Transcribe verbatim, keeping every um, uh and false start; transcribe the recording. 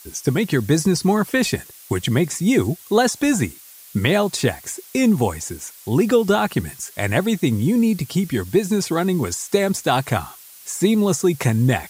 to make your business more efficient, which makes you less busy. Mail checks, invoices, legal documents, and everything you need to keep your business running with Stamps dot com. Seamlessly connect